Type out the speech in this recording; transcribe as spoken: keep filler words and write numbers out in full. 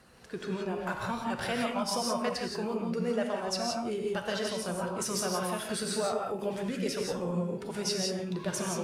que tout le monde apprenne ensemble en fait comment donner de la formation et partager son savoir et son savoir-faire, que ce soit au grand public et sur, aux professionnels de personnes.